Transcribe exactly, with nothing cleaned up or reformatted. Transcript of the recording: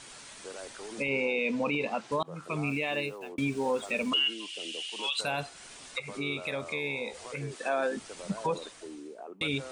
eh, morir a todos mis familiares, amigos, hermanos, cosas, y creo que es uh, justo, sí,